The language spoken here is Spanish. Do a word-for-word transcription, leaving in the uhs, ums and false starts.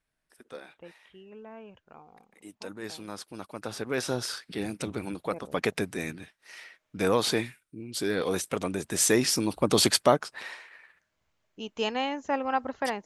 Sí, ta- Tequila y ron. Y tal Ok. vez unas, unas cuantas cervezas, que tal vez unos cuantos Cerveza. paquetes de, de, de doce, mm, sí, o de, perdón, de, de seis, unos cuantos six packs. ¿Y tienes alguna preferencia?